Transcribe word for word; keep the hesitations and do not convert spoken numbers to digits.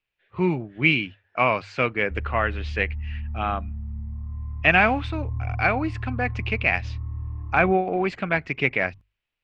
Who we? Oh, so good. The cars are sick. Um, and I also I always come back to Kick-Ass. I will always come back to Kick-Ass.